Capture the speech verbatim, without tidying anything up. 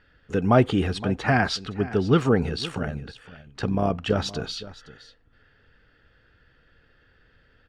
that Mikey has been tasked with delivering his friend to mob justice.